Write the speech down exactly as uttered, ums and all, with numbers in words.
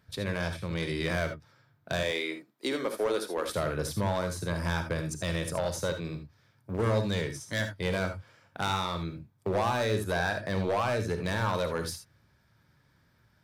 international media. You have a, even before this war started, a small incident happens and it's all of a sudden world news. Yeah. You know? Um, why is that? And why is it now that we're